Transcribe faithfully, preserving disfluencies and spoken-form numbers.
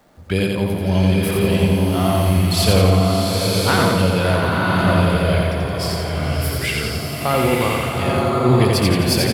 bit overwhelming for me. Um, so I don't know that I would probably go back to this uh, for sure. I will not. Yeah, we'll get to you in a second.